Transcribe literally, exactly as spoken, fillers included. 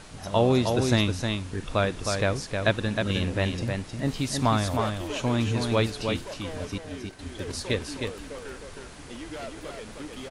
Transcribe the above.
Always, Always the same, the same, replied the scout, scout evidently, evidently inventing, inventing, and he smiled, and he smiled showing, showing his white, his white teeth as he eaten to the skiff.